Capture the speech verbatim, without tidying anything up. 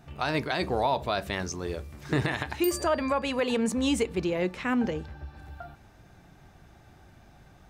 I think I think we're all probably fans of Leo. Who starred in Robbie Williams' music video, Candy?